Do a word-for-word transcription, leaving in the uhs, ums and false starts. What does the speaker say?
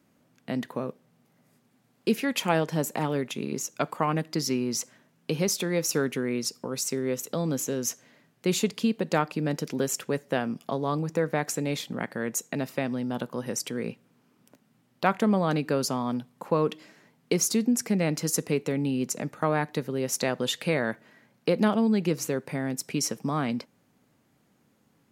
End quote. If your child has allergies, a chronic disease, a history of surgeries, or serious illnesses, they should keep a documented list with them, along with their vaccination records and a family medical history. Doctor Milani goes on, quote, if students can anticipate their needs and proactively establish care, it not only gives their parents peace of mind,